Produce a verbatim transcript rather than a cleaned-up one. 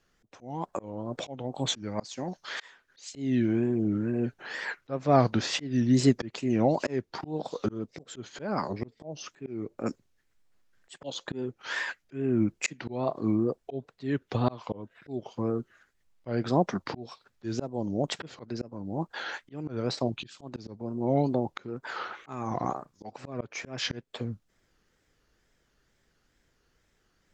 point euh, à prendre en considération, c'est euh, d'avoir de fidéliser tes clients. Et pour, euh, pour ce faire, je pense que, euh, je pense que euh, tu dois euh, opter par, euh, pour, euh, par exemple, pour des abonnements. Tu peux faire des abonnements. Il y en a des restaurants qui font des abonnements. Donc, euh, ah, donc voilà, tu achètes.